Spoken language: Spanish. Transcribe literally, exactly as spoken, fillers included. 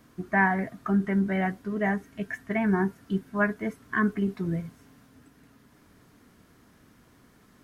continental con temperaturas extremas y fuertes amplitudes.